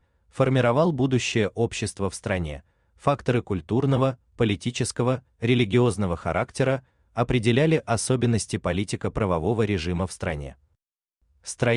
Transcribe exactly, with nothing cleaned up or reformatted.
формировал будущее общества в стране. Факторы культурного, политического, религиозного характера определяли особенности политико-правового режима в стране. Строение